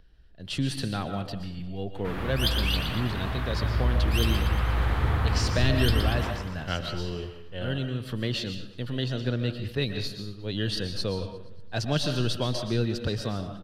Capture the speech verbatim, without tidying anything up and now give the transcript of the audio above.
and choose to not want to be woke or whatever term you're using. I think that's important to really expand your horizons in that Absolutely. sense. Yeah. Learning new information, information that's going to make you think, just what you're saying. So as much as the responsibility is placed on